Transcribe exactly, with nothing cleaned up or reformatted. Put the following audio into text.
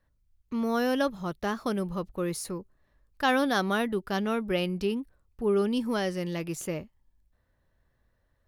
মই অলপ হতাশ অনুভৱ কৰিছো কাৰণ আমাৰ দোকানৰ ব্ৰেণ্ডিং পুৰণি হোৱা যেন লাগিছে।